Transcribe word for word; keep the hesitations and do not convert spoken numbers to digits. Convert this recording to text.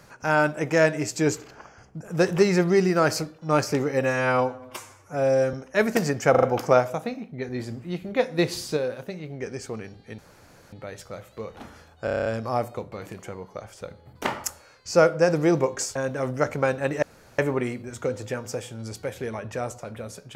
And again, it's just, th these are really nice, nicely written out. Um, everything's in treble clef. I think you can get these, in, you can get this, uh, I think you can get this one in, in, in bass clef, but um, I've got both in treble clef. So, so they're the real books, and I would recommend any, everybody that's got into jam sessions, especially like jazz type jazz,